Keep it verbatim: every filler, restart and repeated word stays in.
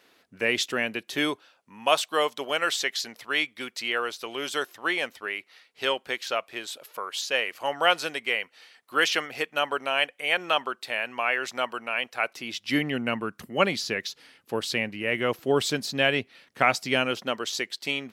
They stranded two. Musgrove the winner, six and three. Gutierrez the loser, three and three. Hill picks up his first save. Home runs in the game. Grisham hit number nine and number ten. Myers number nine. Tatis Junior number twenty-six for San Diego. For Cincinnati, Castellanos number sixteen.